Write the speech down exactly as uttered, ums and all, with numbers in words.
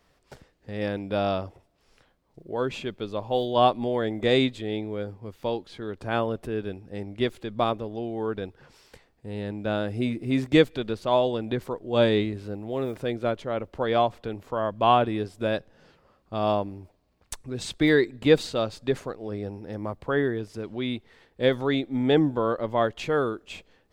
And uh, worship is a whole lot more engaging with, with folks who are talented and, and gifted by the Lord. And and uh, he He's gifted us all in different ways. And one of the things I try to pray often for our body is that um, the Spirit gifts us differently. And, and my prayer is that we, every member of our church,